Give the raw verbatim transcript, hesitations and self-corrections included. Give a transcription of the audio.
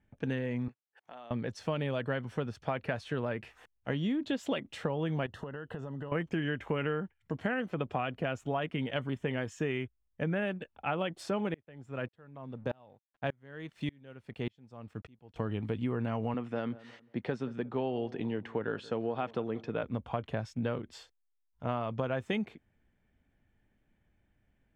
happening. Um, it's funny, like right before this podcast, you're like, are you just like trolling my Twitter? Because I'm going through your Twitter, preparing for the podcast, liking everything I see. And then I liked so many things that I turned on the bell. I have very few notifications on for people, Torgen, but you are now one of them because of the gold in your Twitter. So we'll have to link to that in the podcast notes. Uh, but I think